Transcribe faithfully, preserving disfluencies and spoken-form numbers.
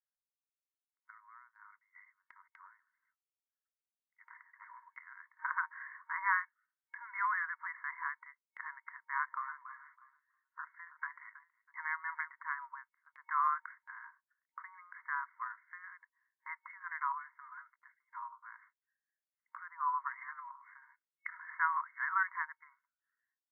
Gotta learn how to behave in tough times. You're basically a little kid. I had, the only other place I had to kind of cut back on was our food budget. And I remember at the time with the dogs, the cleaning stuff, our food, I had two hundred dollars a month to feed all of us, including all of our animals. And so I learned how to be